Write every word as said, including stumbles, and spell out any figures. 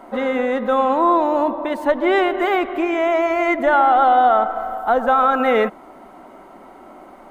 सजदों पे सजदे किए जा, अज़ाने